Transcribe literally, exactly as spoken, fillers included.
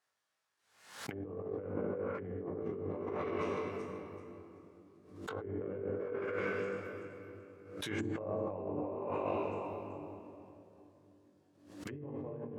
Tystad.